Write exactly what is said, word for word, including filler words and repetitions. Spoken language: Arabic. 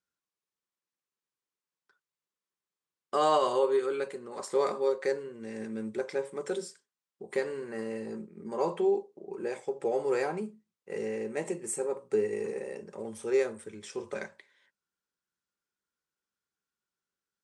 اه، هو بيقول لك انه اصل هو هو كان من بلاك لايف ماترز، وكان آه، مراته لا حب عمره يعني آه، ماتت بسبب آه، عنصرية في الشرطة يعني.